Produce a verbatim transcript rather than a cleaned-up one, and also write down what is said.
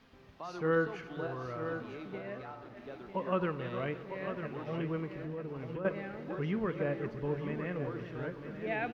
search for uh, other men, right? Other men. Only women can do other women. But where you work at, it's both men and women, correct? Yeah,